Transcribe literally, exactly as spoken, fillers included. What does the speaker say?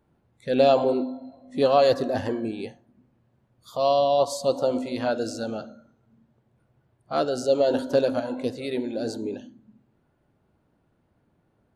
كلام في غاية الأهمية خاصة في هذا الزمان. هذا الزمان اختلف عن كثير من الأزمنة،